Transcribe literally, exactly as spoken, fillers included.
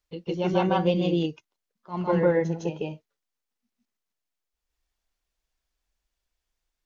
el que, que se llama Benedict Cumber, no sé qué.